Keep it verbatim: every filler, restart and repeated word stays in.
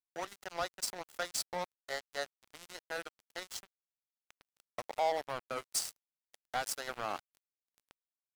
or you can like us on Facebook and get immediate notification of all of our notes as they arrive.